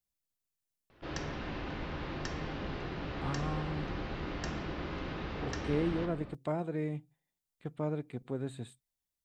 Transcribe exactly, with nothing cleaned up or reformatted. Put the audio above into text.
Ah, ok, órale, qué padre. Qué padre que puedes,